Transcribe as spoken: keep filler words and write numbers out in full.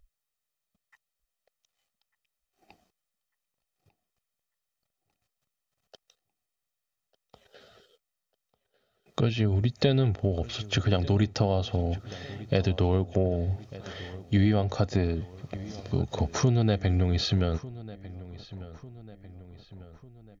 그지, 우리 때는 뭐 없었지. 그냥 놀이터 가서 애들 놀고, 유희왕 카드, 뭐, 그 푸른 눈의 백룡 있으면